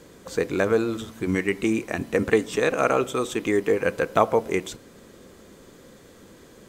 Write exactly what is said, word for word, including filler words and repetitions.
Set levels, humidity and temperature are also situated at the top of its